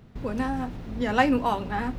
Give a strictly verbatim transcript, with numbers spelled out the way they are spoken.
หัวหน้าอย่าไล่หนูออกนะ